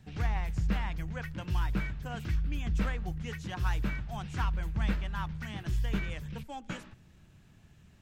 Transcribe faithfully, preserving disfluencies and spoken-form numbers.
Rag, snag, and rip the mic. Cause me and Dre will get you hype. On top and rank, and I plan to stay there. The funkiest